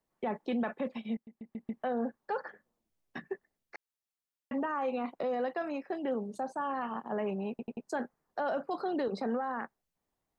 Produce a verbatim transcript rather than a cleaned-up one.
อยากกินแบบเผ็ดๆเออก็ทานได้ไงเออแล้วก็มีเครื่องดื่มซ่าๆอะไรอย่างงี้ส่วนเออเออพวกเครื่องดื่มฉันว่า